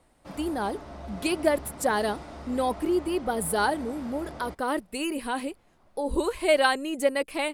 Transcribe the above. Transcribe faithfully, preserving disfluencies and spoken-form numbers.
ਦੀ ਨਾਲ ਗਿਗ ਅਰਥਚਾਰਾ ਨੌਕਰੀ ਦੇ ਬਾਜ਼ਾਰ ਨੂੰ ਮੁੜ ਆਕਾਰ ਦੇ ਰਿਹਾ ਹੈ, ਉਹ ਹੈਰਾਨੀਜਨਕ ਹੈ।